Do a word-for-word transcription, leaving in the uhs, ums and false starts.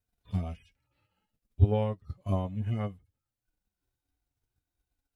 hash blog. Um, we have